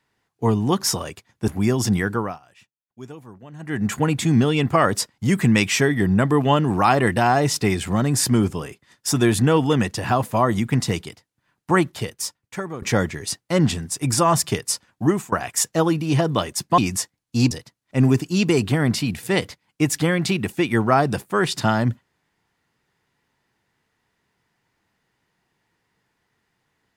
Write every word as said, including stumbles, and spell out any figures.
or looks like the wheels in your garage. With over one hundred twenty-two million parts, you can make sure your number one ride or die stays running smoothly, so there's no limit to how far you can take it. Brake kits, turbochargers, engines, exhaust kits, roof racks, L E D headlights, beads, eBay. And with eBay Guaranteed Fit, it's guaranteed to fit your ride the first time.